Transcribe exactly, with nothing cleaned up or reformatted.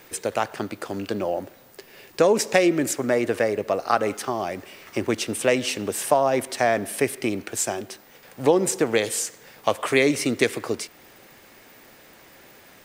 that that can become the norm. Those payments were made available at a time in which inflation was five, ten, fifteen percent, runs the risk of creating difficulty